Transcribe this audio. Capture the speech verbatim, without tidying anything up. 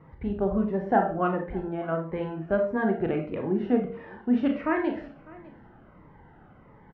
people who just have one opinion on things. That's not a good idea. We should we should try and ex-